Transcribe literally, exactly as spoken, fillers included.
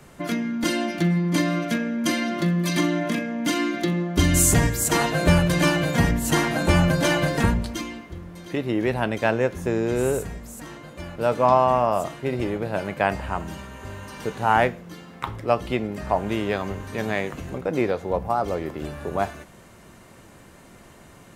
พิถีพิถันในการเลือกซื้อแล้วก็พิถีพิถันในการทำสุดท้ายเรากินของดียังยังไงมันก็ดีต่อสุขภาพเราอยู่ดีถูกไหม